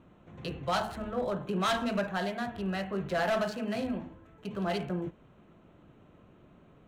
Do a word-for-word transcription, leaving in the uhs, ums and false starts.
एक बात सुन लो और दिमाग में बैठा लेना कि मैं कोई जारा वसीम नहीं हूं कि तुम्हारी तुम